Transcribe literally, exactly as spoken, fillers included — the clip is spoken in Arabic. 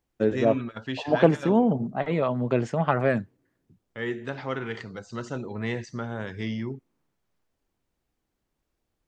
بعدين بالظبط. مفيش ام حاجه لو. كلثوم، ايوه ام كلثوم حرفيا. ده الحوار الرخم، بس مثلا اغنيه اسمها هيو